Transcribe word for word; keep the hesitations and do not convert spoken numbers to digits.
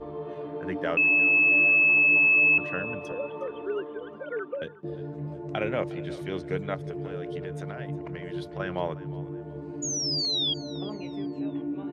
I think that would be term and term. I don't know if he just feels good enough to play like he did tonight. Maybe just play him all the